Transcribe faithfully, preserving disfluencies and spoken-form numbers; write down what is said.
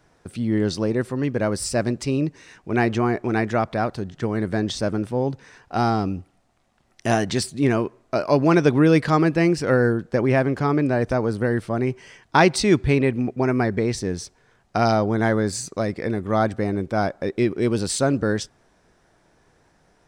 a few years later for me, but I was seventeen when I joined, when I dropped out to join Avenged Sevenfold. Um, uh, just, you know, uh, one of the really common things or that we have in common that I thought was very funny. I too painted one of my basses, uh, when I was like in a garage band and thought it, it was a sunburst.